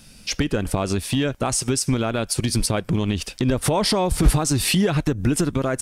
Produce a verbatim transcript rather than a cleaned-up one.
später in Phase vier. Das wissen wir leider zu diesem Zeitpunkt noch nicht. In der Vorschau für Phase vier hatte Blizzard bereits